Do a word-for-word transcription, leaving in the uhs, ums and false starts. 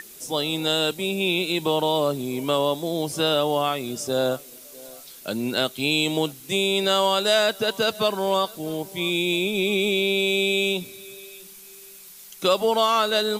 وَوَصَّيْنَا بِهِ إِبْرَاهِيمَ وَمُوسَى وَعِيسَى أَنْ أَقِيمُوا الدِّينَ وَلَا تَتَفَرَّقُوا فِيهِ كَبُرَ عَلَى